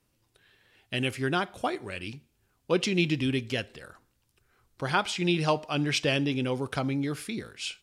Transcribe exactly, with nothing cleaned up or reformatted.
And if you're not quite ready, what do you need to do to get there? Perhaps you need help understanding and overcoming your fears.